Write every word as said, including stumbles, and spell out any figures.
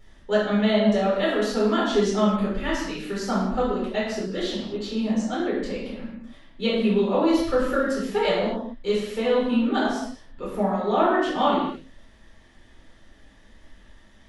Let a man doubt ever so much his own capacity for some public exhibition which he has undertaken, yet he will always prefer to fail, if fail he must, before a large audience.